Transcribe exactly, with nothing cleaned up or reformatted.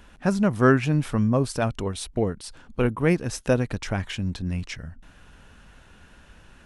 Has an aversion from most outdoor sports, but a great aesthetic attraction to nature.